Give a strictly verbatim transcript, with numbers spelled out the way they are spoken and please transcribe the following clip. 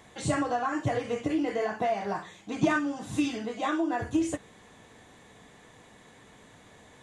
Siamo davanti alle vetrine della Perla, vediamo un film, vediamo un artista